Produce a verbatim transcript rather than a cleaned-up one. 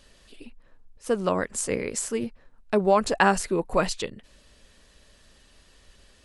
said Lawrence seriously. "I want to ask you a question."